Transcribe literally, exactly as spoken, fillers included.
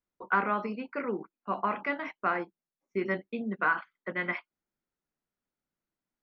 a roddir i grŵp o organebau sydd yn unfath yn enetig.